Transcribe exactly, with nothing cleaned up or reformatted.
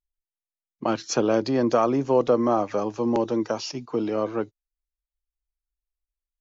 Mae'r teledu yn dal i fod yma fel fy mod yn gallu gwylio rygbi.